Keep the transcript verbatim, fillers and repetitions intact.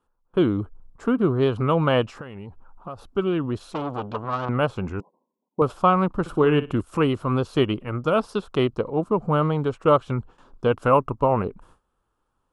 who, true to his nomad training, hospitably received the divine messengers, was finally persuaded to flee from the city and thus escape the overwhelming destruction that fell upon it.